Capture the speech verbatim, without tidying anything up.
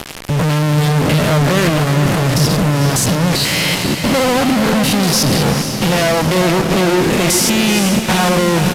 You know, very, they see out of